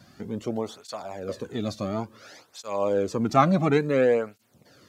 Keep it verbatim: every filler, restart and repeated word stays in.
en to måls sejr eller, st- eller større. Så, øh, så med tanke på den, øh,